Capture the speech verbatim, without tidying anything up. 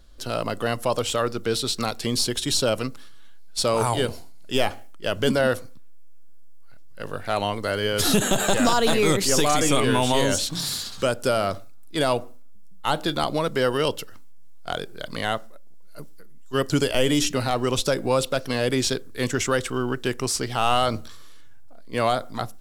Uh, my grandfather started the business in nineteen sixty-seven. So, wow. yeah, yeah, yeah, been there ever how long that is. Yeah. A lot of years. Yeah, a lot of years, almost. Yes. But, uh, you know, I did not want to be a realtor. I, I mean, I, I grew up through the eighties. You know how real estate was back in the eighties. It, interest rates were ridiculously high. And, you know, I, my